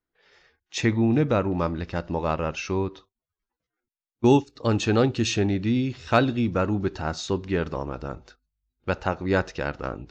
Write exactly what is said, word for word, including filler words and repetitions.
چگونه بر او مملکت مقرر شد؟ گفت آنچنان که شنیدی خلقی بر او به تعصب گرد آمدند و تقویت کردند